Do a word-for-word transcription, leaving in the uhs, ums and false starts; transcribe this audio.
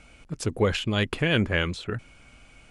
That's a question I can't answer.